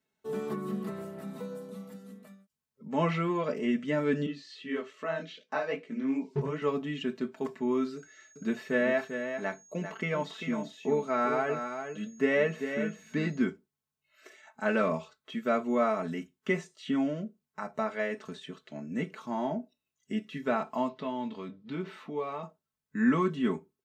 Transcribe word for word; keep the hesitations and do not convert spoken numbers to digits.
Bonjour et bienvenue sur French avec nous. Aujourd'hui, je te propose de faire la compréhension orale du D E L F B deux. Alors, tu vas voir les questions apparaître sur ton écran et tu vas entendre deux fois l'audio.